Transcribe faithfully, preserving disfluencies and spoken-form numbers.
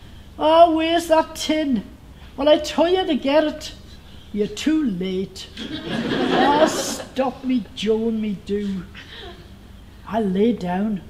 Oh, where's that tin? Well, I told you to get it. You're too late. Oh, stop me, Joe, and me do. I lay down.